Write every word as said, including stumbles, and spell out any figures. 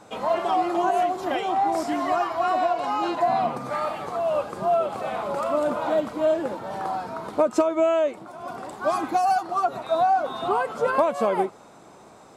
Come on, Toby! Come on, Callum, work up the hole! Come on, Toby!